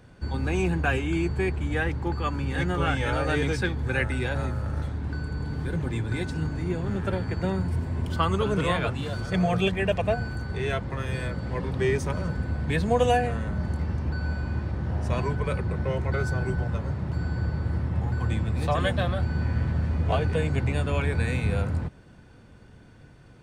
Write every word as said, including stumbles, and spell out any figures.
ਉਹ ਨਹੀਂ ਹੰਡਾਈ ਤੇ ਕੀਆ ਇੱਕੋ ਕੰਮ ਹੀ ਆ ਇਹਨਾਂ ਦਾ, ਇਹਨਾਂ ਦਾ ਮਿਕਸ ਵੈਰਾਈਟੀ ਆ ਇਹ ਯਾਰ, ਬੜੀ ਵਧੀਆ ਚੱਲਦੀ ਆ ਉਹ ਮਿੱਤਰਾ। ਕਿੱਦਾਂ ਸਨਰੂਫ ਨਹੀਂ ਹੈਗਾ। ਇਹ ਮਾਡਲ ਕਿਹੜਾ ਪਤਾ? ਇਹ ਆਪਣੇ ਮਾਡਲ ਬੇਸ ਆ, ਬੇਸ ਮਾਡਲ ਆ ਇਹ। ਸਨਰੂਫ ਟੌਪ ਮਾਡਲ ਸਨਰੂਫ ਆਉਂਦਾ ਵਾ, ਉਹ ਬੜੀ ਵਧੀਆ ਸੋਨੇਟ ਆ ਨਾ। ਅੱਜ ਤਾਂ ਹੀ ਗੱਡੀਆਂ ਦੁਆਲੇ ਰਹੇ ਯਾਰ।